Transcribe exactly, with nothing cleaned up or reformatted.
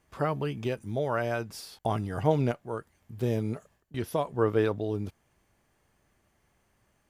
probably get more ads on your home network than you thought were available in the